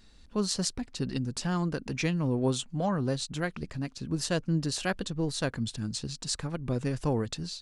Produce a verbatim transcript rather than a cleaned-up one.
It was suspected in the town that the general was more or less directly connected with certain disreputable circumstances discovered by the authorities,